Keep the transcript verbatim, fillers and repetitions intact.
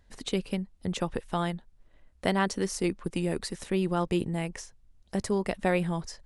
the chicken and chop it fine. Then add to the soup with the yolks of three well-beaten eggs. Let all get very hot,